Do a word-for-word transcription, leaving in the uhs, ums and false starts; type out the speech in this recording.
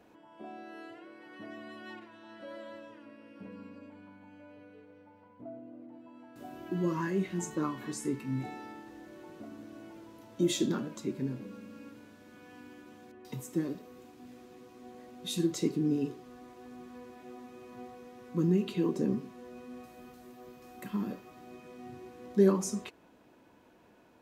Why hast thou forsaken me? You should not have taken him. Instead, you should have taken me. When they killed him, God, they also killed